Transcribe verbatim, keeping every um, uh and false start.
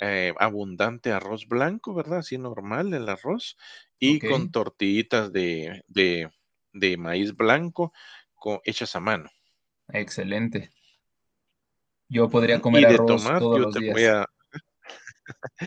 eh, abundante arroz blanco, ¿verdad? Así normal el arroz, y Ok. con tortillitas de, de, de maíz blanco con, hechas a mano. Excelente. Yo podría Ujú. comer Y de arroz tomate, todos yo los te voy días. a,